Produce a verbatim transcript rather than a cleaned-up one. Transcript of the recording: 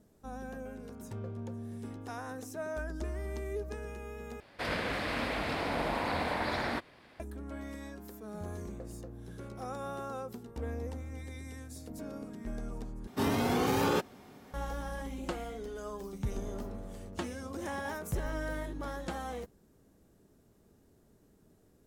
As I leave it, sacrifice of praise to you. I Elohim, you have turned my life.